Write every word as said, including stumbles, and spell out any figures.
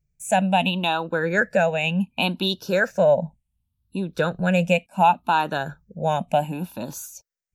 somebody know where you're going and be careful. You don't want to get caught by the Wampa Hoofus.